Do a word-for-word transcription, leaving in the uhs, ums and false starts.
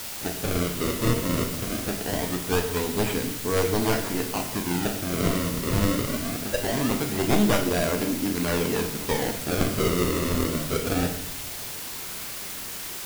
before prohibition, whereas when you actually get up to the farm, I think there's one there, I didn't even know it was before.